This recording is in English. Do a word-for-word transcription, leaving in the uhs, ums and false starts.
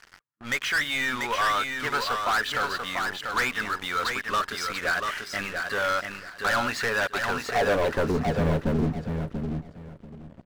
Make sure you, Make sure uh, you give us a five-star uh, review, five rate and review us. We'd love to see that. And, uh, and uh, I only say that because I don't know. I don't know.